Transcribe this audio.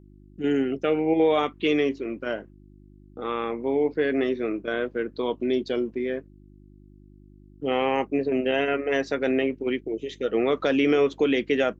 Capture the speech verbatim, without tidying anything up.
हम्म तब वो आपकी नहीं सुनता है। हाँ वो फिर नहीं सुनता है, फिर तो अपनी चलती है। हाँ आपने समझाया, मैं ऐसा करने की पूरी कोशिश करूंगा, कल ही मैं उसको लेके जाता